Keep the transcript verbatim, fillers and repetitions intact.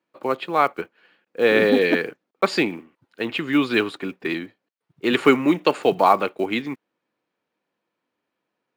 Pô, a tilápia. É, assim, a gente viu os erros que ele teve. Ele foi muito afobado a corrida